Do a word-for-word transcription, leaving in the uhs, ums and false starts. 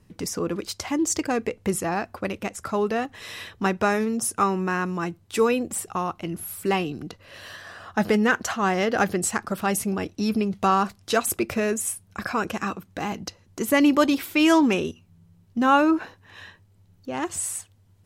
disorder, which tends to go a bit berserk when it gets colder. My bones, oh man, my joints are inflamed. I've been that tired, I've been sacrificing my evening bath just because I can't get out of bed. Does anybody feel me? No? Yes?